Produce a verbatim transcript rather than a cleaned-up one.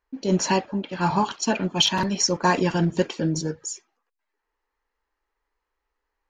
den Zeitpunkt ihrer Hochzeit und wahrscheinlich sogar ihren Witwensitz.